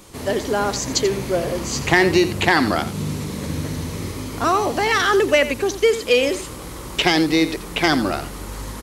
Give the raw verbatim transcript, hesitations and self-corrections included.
Those last two words. Candid camera. Oh, they are underwear because this is... Candid camera.